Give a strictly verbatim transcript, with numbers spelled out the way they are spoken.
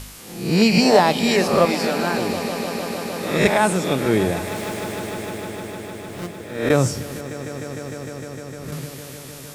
Mi vida aquí es provisional. ¿Qué haces con tu vida? Dios.